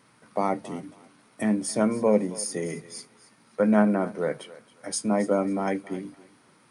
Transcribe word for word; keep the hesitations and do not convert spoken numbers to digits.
party and somebody says, "Banana bread," a sniper might be